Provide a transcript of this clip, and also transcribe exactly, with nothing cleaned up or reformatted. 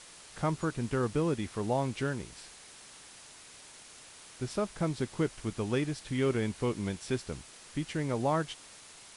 comfort and durability for long journeys. The S U V comes equipped with the latest Toyota infotainment system, featuring a large